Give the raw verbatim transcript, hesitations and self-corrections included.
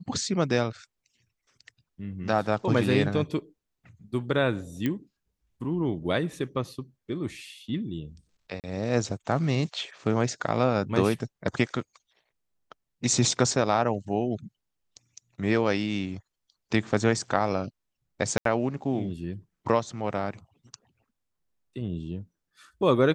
por cima dela, Uhum. da, da Pô, mas aí cordilheira, então né? tu, do Brasil pro Uruguai você passou pelo Chile? É, exatamente. Foi uma escala Mas, doida. É porque c- e vocês cancelaram o voo meu aí, tem que fazer uma escala. Esse era o único entendi, próximo horário. entendi. Pô, agora